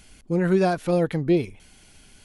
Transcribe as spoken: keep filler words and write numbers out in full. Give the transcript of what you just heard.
Wonder who that feller can be.